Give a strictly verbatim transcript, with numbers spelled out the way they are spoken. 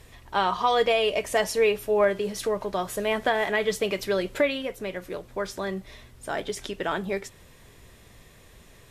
uh, holiday accessory for the historical doll Samantha, and I just think it's really pretty. It's made of real porcelain, so I just keep it on here.